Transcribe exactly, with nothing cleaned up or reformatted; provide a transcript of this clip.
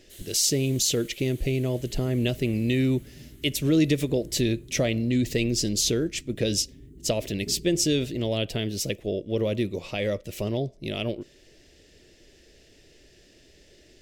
the same search campaign all the time, nothing new. It's really difficult to try new things in search because it's often expensive. You know, a lot of times it's like, well, what do I do? Go higher up the funnel? You know, I don't...